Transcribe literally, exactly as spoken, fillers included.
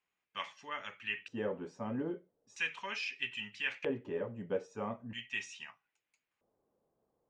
Parfois appelée pierre de Saint-Leu, cette roche est une pierre calcaire du bassin lutétien.